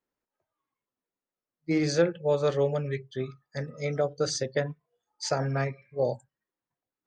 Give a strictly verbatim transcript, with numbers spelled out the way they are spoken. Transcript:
The result was a Roman victory and end of the Second Samnite War.